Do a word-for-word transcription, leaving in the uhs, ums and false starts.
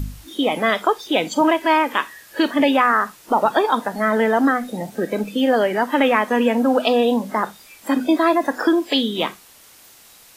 เขียนน่ะก็เขียนช่วงแรกๆอ่ะคือภรรยาบอกว่าเอ้ยออกจากงานเลยแล้วมาเขียนหนังสือเต็มที่เลยแล้วภรรยาจะเลี้ยงดูเองแบบจำไม่ได้น่าจะครึ่งปีอ่ะ